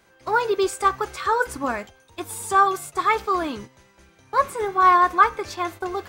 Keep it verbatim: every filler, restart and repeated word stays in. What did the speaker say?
only to be stuck with Toadsworth. It's so stifling. Once in a while, I'd like the chance to look